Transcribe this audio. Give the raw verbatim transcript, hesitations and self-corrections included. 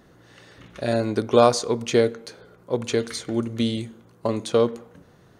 and the glass object objects would be on top